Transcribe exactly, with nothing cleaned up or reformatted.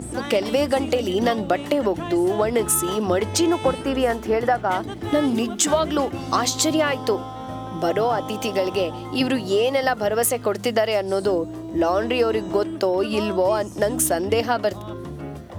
ಕೆಲವೇ ಗಂಟೆಲಿ ನನ್ ಬಟ್ಟೆ ಒಗ್ದು ಒಣಗಿಸಿ ಮಡಚಿನೂ ಕೊಡ್ತೀವಿ ಅಂತ ಹೇಳಿದಾಗ ನಂಗೆ ನಿಜವಾಗ್ಲೂ ಆಶ್ಚರ್ಯ ಆಯ್ತು. ಬರೋ ಅತಿಥಿಗಳಿಗೆ ಇವ್ರು ಏನೆಲ್ಲ ಭರವಸೆ ಕೊಡ್ತಿದ್ದಾರೆ ಅನ್ನೋದು ಲಾಂಡ್ರಿ ಅವ್ರಿಗೆ ಗೊತ್ತೋ ಇಲ್ವೋ ಅಂತ ನಂಗೆ ಸಂದೇಹ ಬರ್ತ